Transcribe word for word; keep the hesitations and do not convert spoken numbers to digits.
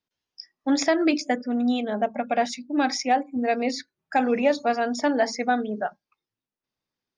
Un sandvitx de tonyina de preparació comercial tindrà més calories basant-se en la seva mida.